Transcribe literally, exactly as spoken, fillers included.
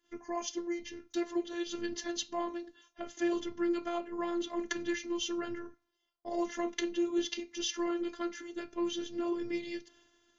Across the region, several days of intense bombing have failed to bring about Iran's unconditional surrender. All Trump can do is keep destroying a country that poses no immediate